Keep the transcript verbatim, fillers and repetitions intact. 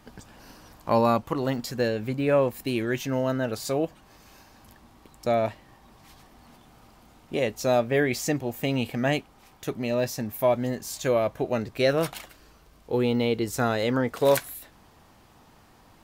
I'll uh, put a link to the video of the original one that I saw. It's, uh, yeah, it's a very simple thing you can make. Took me less than five minutes to uh, put one together. All you need is uh, emery cloth,